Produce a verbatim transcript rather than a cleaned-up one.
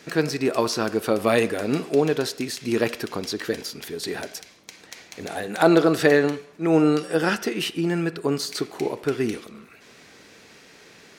können Sie die Aussage verweigern, ohne dass dies direkte Konsequenzen für Sie hat. In allen anderen Fällen, nun rate ich Ihnen, mit uns zu kooperieren.